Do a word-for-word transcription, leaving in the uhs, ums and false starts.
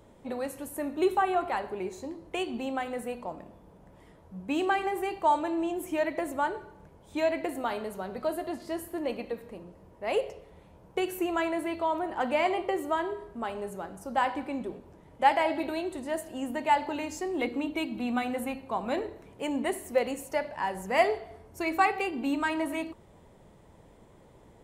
do is to simplify your calculation, take b minus a common. B minus a common means here it is one, here it is minus one because it is just the negative thing, right? Take c minus a common, again it is one, minus one. So that you can do. That I will be doing to just ease the calculation. Let me take b minus a common in this very step as well. So if I take b minus a